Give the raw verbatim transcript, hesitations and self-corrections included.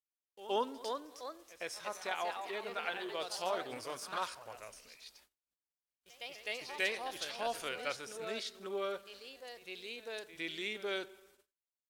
Und, und, und es hat ja auch irgendeine Überzeugung, sonst macht man das nicht. Ich, denk, ich, denk, ich hoffe, dass es nicht nur die Liebe